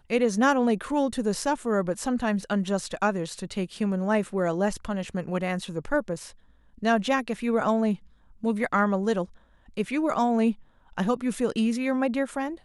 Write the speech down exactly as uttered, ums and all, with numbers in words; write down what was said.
It is not only cruel to the sufferer but sometimes unjust to others to take human life where a less punishment would answer the purpose. Now, Jack, if you were only... Move your arm a little. If you were only... I hope you feel easier, my dear friend?